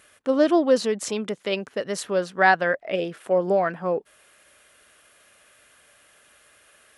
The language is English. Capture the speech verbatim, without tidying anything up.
The little wizard seemed to think that this was rather a forlorn hope.